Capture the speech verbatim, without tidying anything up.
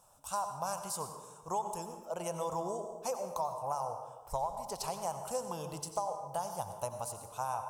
ภาพมากที่สุดรวมถึงเรียนรู้ให้องค์กรของเราพร้อมที่จะใช้งานเครื่องมือดิจิทัลได้อย่างเต็มประสิทธิภาพ